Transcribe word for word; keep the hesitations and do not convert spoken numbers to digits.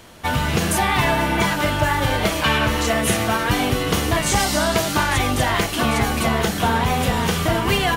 Telling everybody that I'm just fine. My troubled minds I can't confine. That we are